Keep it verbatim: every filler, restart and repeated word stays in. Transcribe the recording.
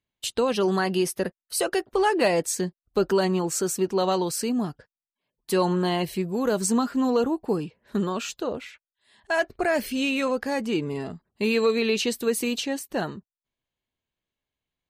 «Что же, магистр, все как полагается», — поклонился светловолосый маг. Темная фигура взмахнула рукой. «Ну что ж, отправь ее в академию. Его Величество сейчас там».